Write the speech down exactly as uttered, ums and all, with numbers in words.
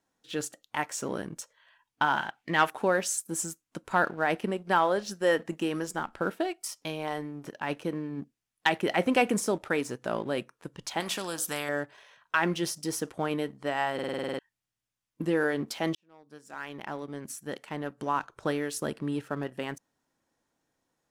just excellent. Uh, now, of course, this is the part where I can acknowledge that the game is not perfect, and I can, I can, I think I can still praise it though. Like, the potential is there. I'm just disappointed that there are intentional design elements that kind of block players like me from advancing.